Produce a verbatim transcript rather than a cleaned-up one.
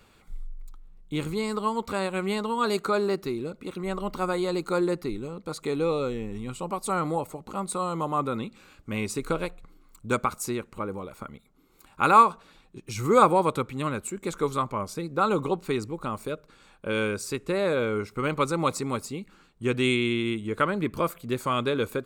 Ils reviendront, tra- reviendront à l'école l'été, là, puis ils reviendront travailler à l'école l'été, là, parce que là, ils sont partis un mois. Il faut reprendre ça à un moment donné, mais c'est correct de partir pour aller voir la famille. Alors, je veux avoir votre opinion là-dessus. Qu'est-ce que vous en pensez? Dans le groupe Facebook, en fait, euh, c'était, euh, je peux même pas dire moitié-moitié. Il y a des, il y a quand même des profs qui défendaient le fait